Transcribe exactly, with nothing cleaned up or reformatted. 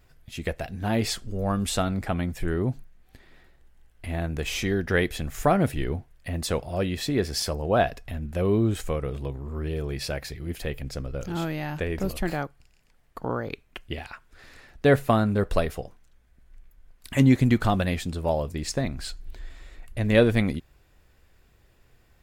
You get that nice warm sun coming through and the sheer drapes in front of you. And so all you see is a silhouette. And those photos look really sexy. We've taken some of those. Oh, yeah. They those look, turned out great. Yeah. They're fun. They're playful. And you can do combinations of all of these things. And the other thing that you